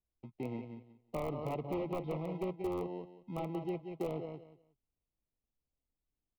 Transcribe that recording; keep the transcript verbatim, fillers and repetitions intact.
और घर पे अगर रहेंगे तो मान लीजिए